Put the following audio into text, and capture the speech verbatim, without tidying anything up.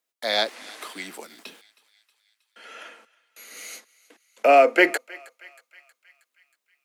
at Cleveland. Uh, big, big, big, big, big, big.